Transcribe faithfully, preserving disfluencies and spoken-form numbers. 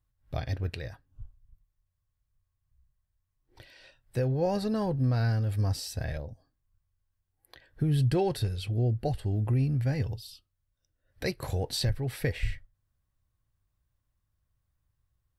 by Edward Lear. There was an old man of Marseille, whose daughters wore bottle green veils. They caught several fish.